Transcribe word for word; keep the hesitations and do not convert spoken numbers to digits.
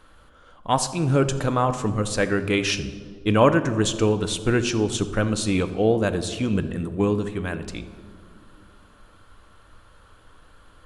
asking her to come out from her segregation in order to restore the spiritual supremacy of all that is human in the world of humanity.